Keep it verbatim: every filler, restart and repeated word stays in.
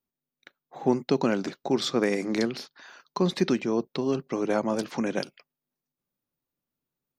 Junto con el discurso de Engels, constituyó todo el programa del funeral.